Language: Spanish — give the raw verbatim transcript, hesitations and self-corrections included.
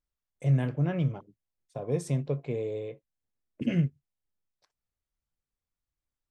en algún animal, ¿sabes? Siento que